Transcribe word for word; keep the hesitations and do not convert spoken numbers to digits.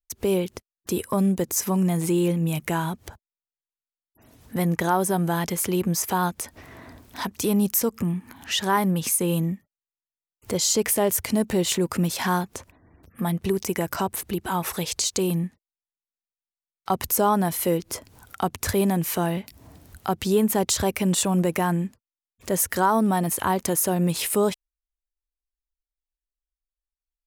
Bild die unbezwungene Seel mir gab. Wenn grausam war des Lebens Fahrt, habt ihr nie zucken, schreien mich sehen. Des Schicksals Knüppel schlug mich hart, mein blutiger Kopf blieb aufrecht stehen. Ob Zorn erfüllt, ob tränenvoll, ob jenseits Schrecken schon begann, das Grauen meines Alters soll mich furchten.